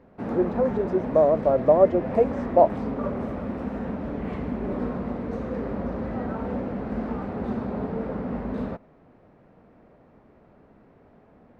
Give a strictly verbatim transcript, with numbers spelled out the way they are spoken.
His intelligence is marred by large opaque spots.